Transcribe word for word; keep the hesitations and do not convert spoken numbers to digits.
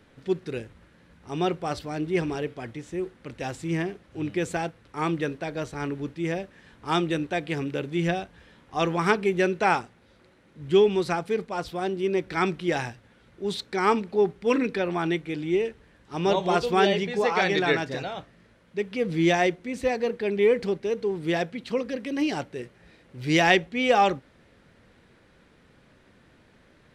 पुत्र अमर पासवान जी हमारे पार्टी से प्रत्याशी हैं। उनके साथ आम जनता का सहानुभूति है, आम जनता की हमदर्दी है और वहाँ की जनता जो मुसाफिर पासवान जी ने काम किया है उस काम को पूर्ण करवाने के लिए अमर पासवान जी को आगे लाना चाहिए। देखिए, वीआईपी से अगर कैंडिडेट होते तो वीआईपी छोड़ करके नहीं आते। वीआईपी और